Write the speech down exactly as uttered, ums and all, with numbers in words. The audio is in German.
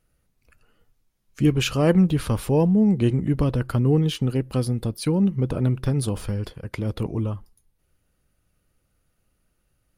Wir beschreiben die Verformung gegenüber der kanonischen Repräsentation mit einem Tensorfeld, erklärte Uller.